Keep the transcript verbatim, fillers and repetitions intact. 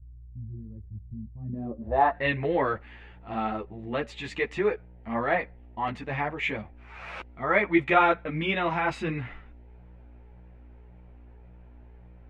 really like this team. Find out that and more. Uh, let's just get to it. All right, on to the Haber Show. All right, we've got Amin Elhassan